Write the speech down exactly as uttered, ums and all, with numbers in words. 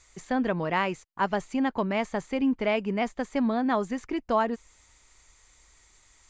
Sandra Moraes, a vacina começa a ser entregue nesta semana aos escritórios